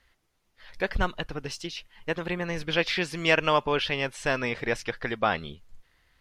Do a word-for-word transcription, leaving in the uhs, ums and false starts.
Как нам этого достичь и одновременно избежать чрезмерного повышения цен и их резких колебаний?